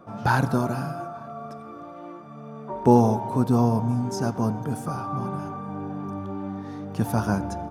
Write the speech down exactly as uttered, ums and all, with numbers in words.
بردارد. با کدامین زبان بفهمانم که فقط